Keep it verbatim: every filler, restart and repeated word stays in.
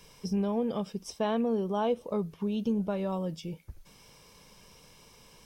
Little is known of its family life or breeding biology.